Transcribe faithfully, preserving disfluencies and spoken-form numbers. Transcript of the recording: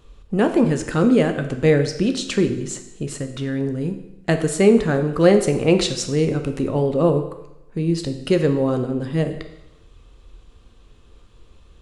"Nothing has come yet of the Bears' beech trees," he said jeeringly, at the same time glancing anxiously up at the old oak, who used to give him one on the head.